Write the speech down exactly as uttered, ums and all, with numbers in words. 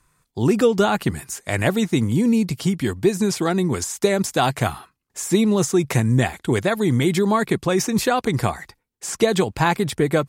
Legal documents and everything you need to keep your business running with Stamps dot com. Seamlessly connect with every major marketplace and shopping cart. Schedule package pickup